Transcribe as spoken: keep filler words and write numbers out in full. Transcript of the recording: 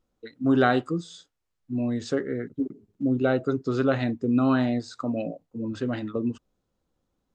eh, muy laicos, muy, se- eh, muy laicos, entonces la gente no es como, como uno se imagina los musulmanes.